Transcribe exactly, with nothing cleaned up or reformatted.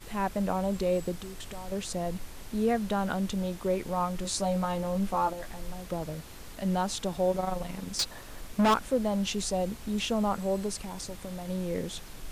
happened on a day the duke's daughter said, Ye have done unto me great wrong to slay mine own father and my brother, and thus to hold our lands. Not for then, she said, ye shall not hold this castle for many years.